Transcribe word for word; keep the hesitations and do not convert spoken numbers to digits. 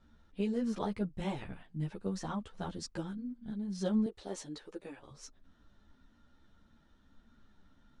He lives like a bear, never goes out without his gun, and is only pleasant with the girls.